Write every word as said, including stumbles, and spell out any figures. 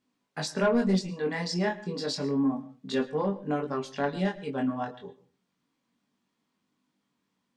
Es troba des d'Indonèsia fins a Salomó, Japó, nord d'Austràlia i Vanuatu.